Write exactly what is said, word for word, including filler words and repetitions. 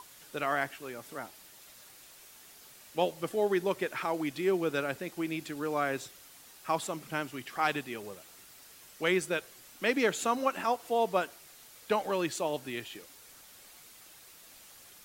that are actually a threat. Well, before we look at how we deal with it, I think we need to realize how sometimes we try to deal with it. Ways that maybe are somewhat helpful, but don't really solve the issue.